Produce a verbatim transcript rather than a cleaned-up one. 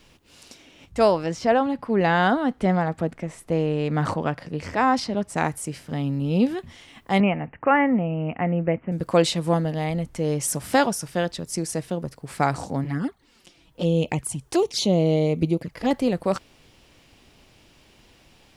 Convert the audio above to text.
טוב, אז שלום לכולם, אתם על הפודקאסט מאחורי הכריכה של הוצאת ספרי ניב. אני ענת כהן, אני בעצם בכל שבוע מראיינת סופר או סופרת שהוציאו ספר בתקופה האחרונה. הציטוט שבדיוק הקראתי לקוח